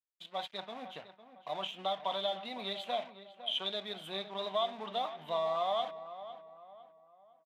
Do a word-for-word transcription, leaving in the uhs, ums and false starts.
Hiç başka yapamam ki. Ama şunlar paralel değil mi gençler? Şöyle bir Z kuralı var mı burada? Var.